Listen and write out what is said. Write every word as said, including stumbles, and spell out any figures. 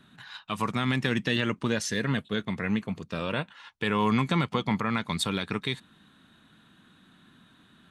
Afortunadamente ahorita ya lo pude hacer, me pude comprar mi computadora, pero nunca me pude comprar una consola. Creo que